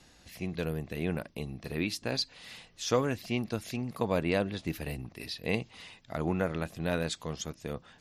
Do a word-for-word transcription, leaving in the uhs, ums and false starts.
ciento noventa y una entrevistas sobre ciento cinco variables diferentes, ¿eh? Algunas relacionadas con socio